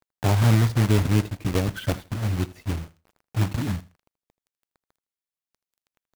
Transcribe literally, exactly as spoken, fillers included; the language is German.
Daher müssen wir hier die Gewerkschaften einbeziehen und die